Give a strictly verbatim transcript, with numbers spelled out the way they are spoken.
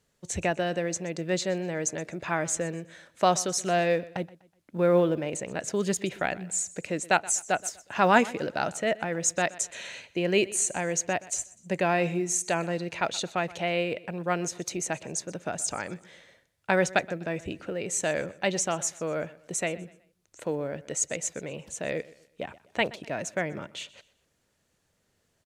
together. There is no division, there is no comparison, fast or slow. I, we're all amazing. Let's all just be friends, because that's that's how I feel about it. I respect the elites. I respect the guy who's downloaded Couch to five K and runs for two seconds for the first time. I respect them both equally. So I just ask for the same for this space for me. So yeah, thank you guys very much.